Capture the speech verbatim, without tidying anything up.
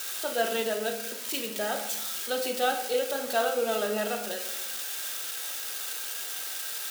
La darrera activitat, la ciutat era tancada durant la Guerra Freda.